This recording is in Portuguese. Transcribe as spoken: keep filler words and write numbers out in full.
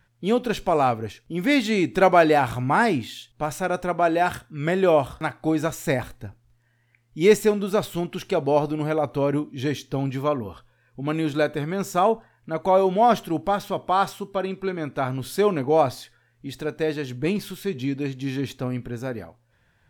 Em outras palavras, em vez de trabalhar mais, passar a trabalhar melhor na coisa certa. E esse é um dos assuntos que abordo no relatório Gestão de Valor, uma newsletter mensal na qual eu mostro o passo a passo para implementar no seu negócio estratégias bem-sucedidas de gestão empresarial.